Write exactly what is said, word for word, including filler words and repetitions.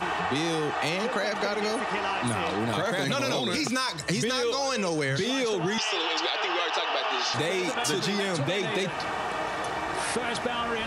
Bill and Kraft got to go? No, we're not. Kraft no, no, no. He's not. He's Bill, not going nowhere. Bill recently, I think we already talked about this. They, the G M, they, they. First boundary.